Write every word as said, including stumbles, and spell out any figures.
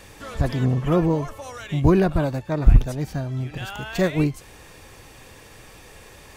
Está aquí un robo. Vuela para atacar la fortaleza mientras que Chadwick